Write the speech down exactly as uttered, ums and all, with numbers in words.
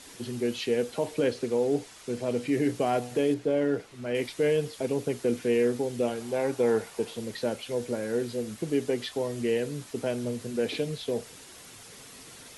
in good shape. Tough place to go. We've had a few bad days there. In my experience, I don't think they'll fear going down there. They're, they're some exceptional players, and it could be a big scoring game depending on conditions. So